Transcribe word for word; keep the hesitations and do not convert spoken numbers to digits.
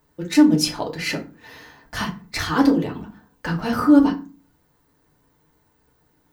这么巧的事儿，看茶都凉了，赶快喝吧。